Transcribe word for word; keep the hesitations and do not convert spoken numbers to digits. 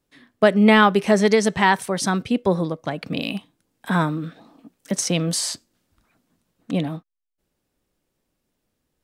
But now, because it is a path for some people who look like me, um, it seems, you know,